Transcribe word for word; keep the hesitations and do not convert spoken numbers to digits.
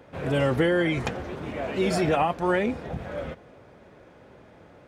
that are very easy to operate.